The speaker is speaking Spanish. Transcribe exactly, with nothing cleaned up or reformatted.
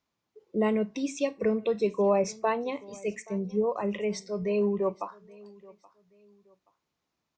La noticia pronto llegó a España y se extendió al resto de Europa.